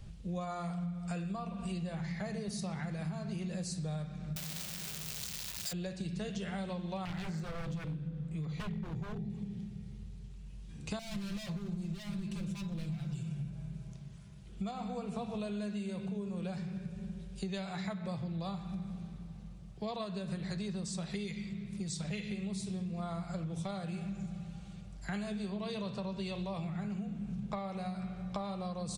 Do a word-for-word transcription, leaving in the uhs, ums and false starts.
والمرء إذا حرص على هذه الأسباب التي تجعل الله عز وجل يحبه كان له بذلك الفضل العظيم. ما هو الفضل الذي يكون له إذا أحبه الله؟ ورد في الحديث الصحيح في صحيح مسلم والبخاري عن أبي هريرة رضي الله عنه قال قال رسول